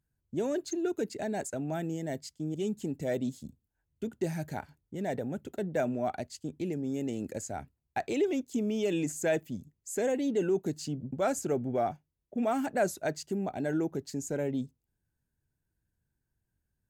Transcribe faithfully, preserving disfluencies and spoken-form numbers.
Yawancin lokaci ana tsammani yana cikin yankin tarihi, duk da haka yana da matuƙar damuwa a cikin ilimin yanayin ƙasa. A ilimin kimiyyar lissafi, sarari da lokaci ba su rabu ba, kuma an haɗa su a cikin ma'anar lokacin sarari.